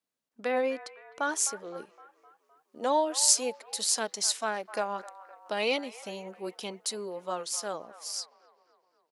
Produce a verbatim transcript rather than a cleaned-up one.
bear it passively, nor seek to satisfy God by anything we can do of ourselves.